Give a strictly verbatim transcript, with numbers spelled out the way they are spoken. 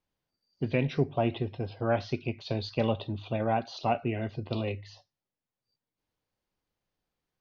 The ventral plate of the thoracic exoskeleton flare out slightly over the legs.